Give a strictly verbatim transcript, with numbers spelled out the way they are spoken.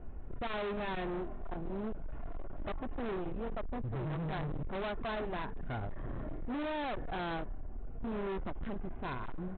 ใจงานของดร.ปุ๋ยเรียกดร.ปุ๋ยแล้วกันเพราะว่าใกล้ละเมื่อปีสองพันสิบสาม